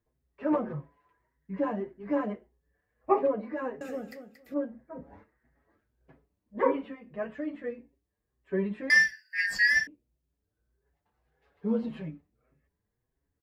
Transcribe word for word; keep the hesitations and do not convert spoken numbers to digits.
Come on, girl. You got it. You got it. Come on, you got it. Come on, come on, come on. Treat, treat. Got a treat, treat. Treaty treat. Who wants a treat?